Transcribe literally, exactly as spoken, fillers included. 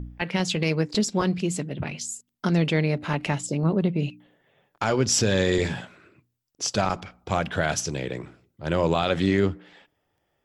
podcaster today with just one piece of advice on their journey of podcasting, what would it be? I would say stop podcrastinating. I know a lot of you